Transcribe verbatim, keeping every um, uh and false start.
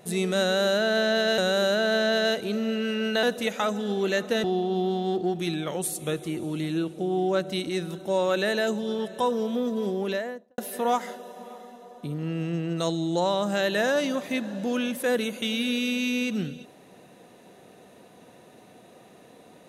زماء ناتحه لتنوء بالعصبة أولي القوة إذ قال له قومه لا تفرح إن الله لا يحب الفرحين